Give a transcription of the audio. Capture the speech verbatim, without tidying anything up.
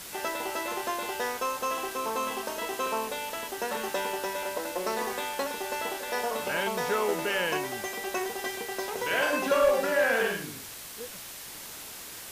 Banjo Bend. Banjo Bend.